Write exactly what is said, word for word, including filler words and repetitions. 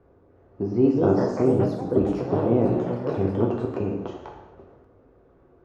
These are scenes which Mary cannot forget.